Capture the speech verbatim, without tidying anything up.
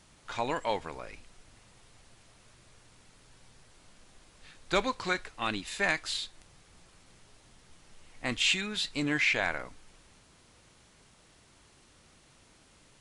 Color Overlay. Double-click on Effects and choose Inner Shadow.